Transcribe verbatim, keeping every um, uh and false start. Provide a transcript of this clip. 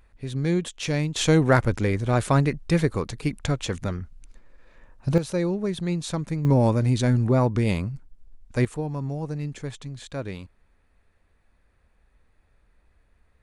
His moods change so rapidly that I find it difficult to keep touch of them, and as they always mean something more than his own well-being, they form a more than interesting study.